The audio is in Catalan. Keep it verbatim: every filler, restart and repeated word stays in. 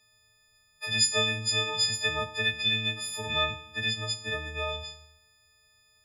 Cristal·litza en el sistema terclínic formant prismes piramidals.